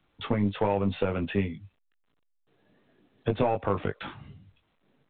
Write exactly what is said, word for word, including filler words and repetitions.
between twelve and seventeen. It's all perfect.